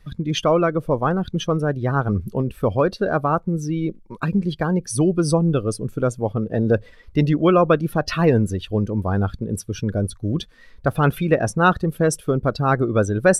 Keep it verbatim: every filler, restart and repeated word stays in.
Die Staulage vor Weihnachten schon seit Jahren und für heute erwarten Sie eigentlich gar nichts so Besonderes und für das Wochenende, denn die Urlauber, die verteilen sich rund um Weihnachten inzwischen ganz gut. Da fahren viele erst nach dem Fest für ein paar Tage über Silvester